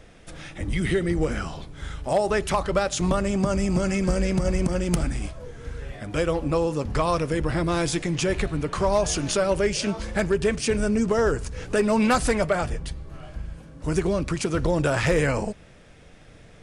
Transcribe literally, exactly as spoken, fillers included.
And you hear me well. All they talk about's money, money, money, money, money, money, money. And they don't know the God of Abraham, Isaac, and Jacob, and the cross, and salvation, and redemption, and the new birth. They know nothing about it. Where are they going, preacher? They're going to hell.